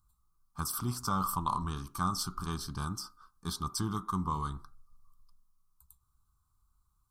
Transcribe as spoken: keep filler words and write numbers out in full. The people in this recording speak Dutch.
Het vliegtuig van de Amerikaanse president is natuurlijk een Boeing.